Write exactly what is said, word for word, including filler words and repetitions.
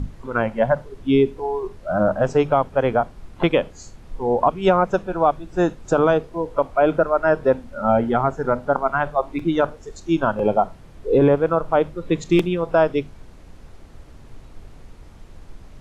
बनाया गया है, तो ये तो ऐसे ही काम करेगा, ठीक है। तो अभी यहाँ से फिर वापस से चलना है, इसको कंपाइल करवाना है, देन यहाँ से रन करवाना है। तो अब देखिए यहाँ पे सिक्सटीन आने लगा, इलेवन और फाइव तो सिक्सटीन ही होता है, देख